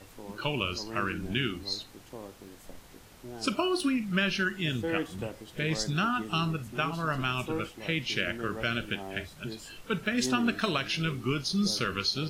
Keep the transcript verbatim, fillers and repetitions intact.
Colas are in news. Suppose we measure income based not on the dollar amount of a paycheck or benefit payment, but based on the collection of goods and services